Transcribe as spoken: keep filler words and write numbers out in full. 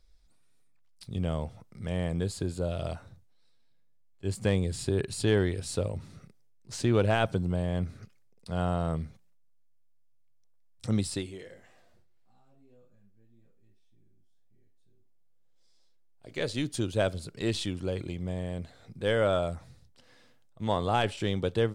you know, man, this is uh, this thing is ser- serious. So we'll see what happens, man. Um, let me see here. Audio and video issues here too. I guess YouTube's having some issues lately, man. They're uh, I'm on live stream, but they're